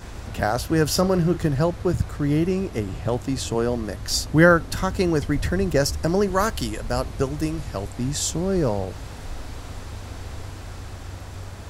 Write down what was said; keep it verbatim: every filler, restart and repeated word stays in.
Cast, we have someone who can help with creating a healthy soil mix. We are talking with returning guest Emily Rocky about building healthy soil.